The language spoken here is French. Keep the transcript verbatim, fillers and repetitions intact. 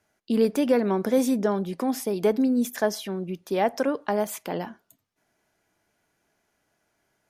Il est également président du conseil d'administration du Teatro alla Scala.